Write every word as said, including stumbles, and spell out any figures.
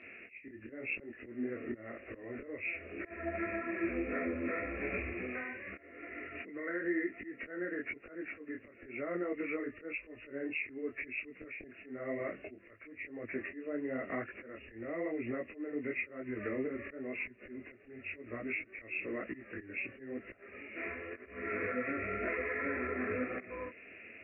Gracias por la provados. Valerij i treneri Čukaričkog i Partizana održali pres konferenciju uoči sutrašnjeg finala kupa. Čućemo očekivanja aktera finala uz napomenu da će Radio Beograd prenositi utakmicu od dvadeset časova i trideset minuta.